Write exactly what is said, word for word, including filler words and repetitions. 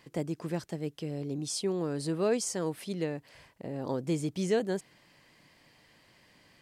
ta découverte avec euh, l'émission euh, The Voice hein, au fil euh, euh, des épisodes. Hein.